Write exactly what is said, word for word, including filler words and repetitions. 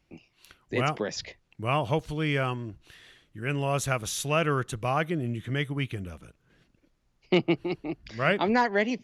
it's well, brisk. Well, hopefully um, your in-laws have a sled or a toboggan and you can make a weekend of it. Right? I'm not ready.